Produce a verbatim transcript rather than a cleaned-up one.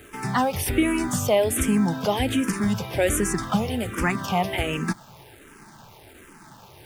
Our experienced sales team will guide you through the process of owning a great campaign.